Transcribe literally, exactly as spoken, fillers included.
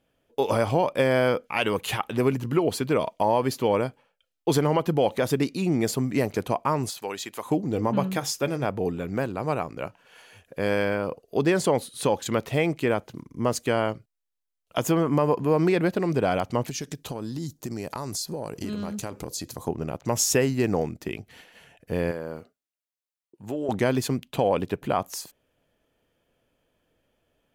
Och, jaha, eh, nej, det, var, det var lite blåsigt idag. Ja, visst var det. Och sen har man tillbaka, alltså det är ingen som egentligen tar ansvar i situationen. Man bara mm. kastar den här bollen mellan varandra. Eh, och det är en sån sak som jag tänker att man ska... Alltså man var medveten om det där, att man försöker ta lite mer ansvar i mm. de här kallpratssituationerna. Att man säger någonting. Eh, vågar liksom ta lite plats.